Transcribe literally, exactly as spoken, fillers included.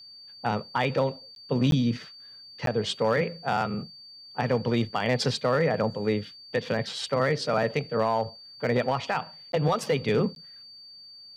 Um, I don't believe Tether's story. Um, I don't believe Binance's story. I don't believe Bitfinex's story. So I think they're all going to get washed out. And once they do,